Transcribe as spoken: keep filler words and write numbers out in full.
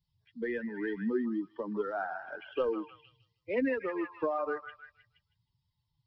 being removed from their eyes. So any of those products